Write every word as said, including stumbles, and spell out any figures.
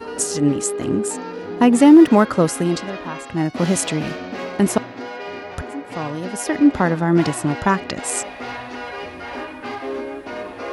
in these things, I examined more closely into their past medical history and saw the present folly of a certain part of our medicinal practice.